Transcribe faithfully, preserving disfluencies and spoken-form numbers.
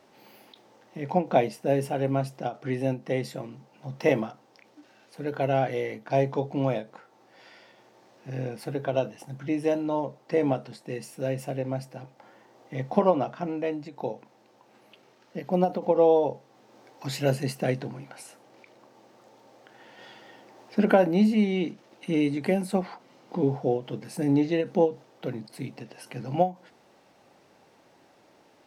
今回出題されましたプレゼンテーションのテーマ、それから外国語訳、それからですね、プレゼンのテーマとして出題されましたコロナ関連事項、こんなところをお知らせしたいと思います。それから二次受験速報とですね、二次レポートについてですけども、